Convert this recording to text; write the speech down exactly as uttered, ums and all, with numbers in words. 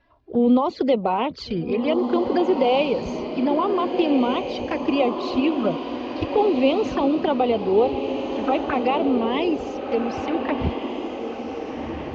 O nosso debate, ele é no campo das ideias, e não há matemática criativa que convença um trabalhador que vai pagar mais pelo seu café